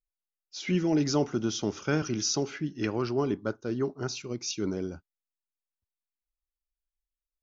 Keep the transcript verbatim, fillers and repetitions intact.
Suivant l'exemple de son frère, il s'enfuit et rejoint les bataillons insurrectionnels.